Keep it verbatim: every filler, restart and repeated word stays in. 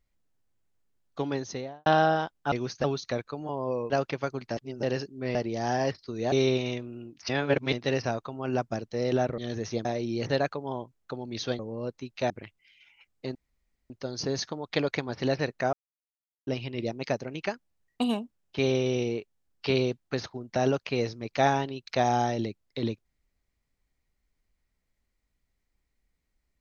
comencé a, a me gusta buscar como claro, qué facultad me, interes, me daría estudiar. Eh, siempre me he interesado como en la parte de la robótica desde siempre y ese era como, como mi sueño, robótica. En, entonces como que lo que más se le acercaba la ingeniería mecatrónica, uh-huh. que, que pues junta lo que es mecánica, ele, ele,